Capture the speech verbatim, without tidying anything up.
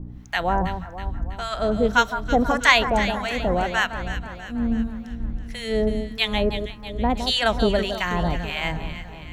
แต่ว่าเออเออคือเขาคือเข้าใจกันแต่ว่าแบบคือยังไงหน้าที่เราคือบริการอะแก